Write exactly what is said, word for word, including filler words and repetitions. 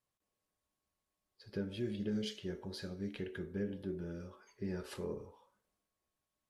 C'est un vieux village qui a conservé quelques belles demeures et un fort.